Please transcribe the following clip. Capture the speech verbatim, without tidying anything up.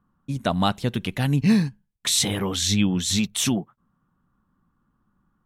ή τα μάτια του και κάνει «Ξέρω ζιουζίτσου».